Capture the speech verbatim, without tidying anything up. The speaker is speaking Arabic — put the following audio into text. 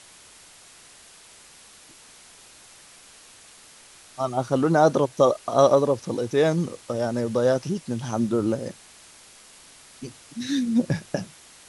انا خلوني اضرب طل... اضرب طلقتين يعني، وضيعت الاتنين الحمد لله.